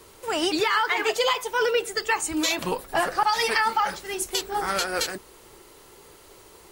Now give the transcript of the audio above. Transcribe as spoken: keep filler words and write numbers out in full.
Wait. Yeah, OK, and would you like to follow me to the dressing room? But... Uh, Collie, I'll vouch for these people. Uh, uh,